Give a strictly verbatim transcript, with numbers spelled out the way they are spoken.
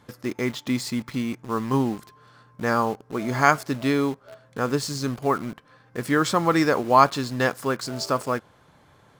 the H D C P removed. Now, what you have to do, now this is important, if you're somebody that watches Netflix and stuff like